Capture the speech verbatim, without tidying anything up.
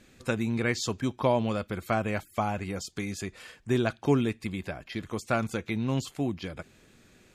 d'ingresso più comoda per fare affari a spese della collettività, circostanza che non sfugge